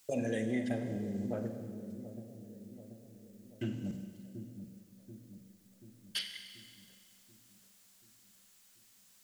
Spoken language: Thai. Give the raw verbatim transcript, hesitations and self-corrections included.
คนอะไรเงี้ยครับอืมอืมอืม